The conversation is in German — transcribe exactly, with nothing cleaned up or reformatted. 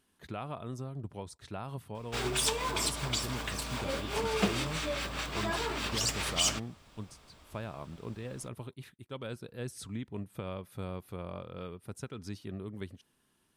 klare Ansagen, du brauchst klare Forderungen. Das ist keine Demokratie, da und der hat das Sagen und Feierabend. Und er ist einfach, ich, ich glaube, er ist, er ist zu lieb und ver, ver, ver, äh, verzettelt sich in irgendwelchen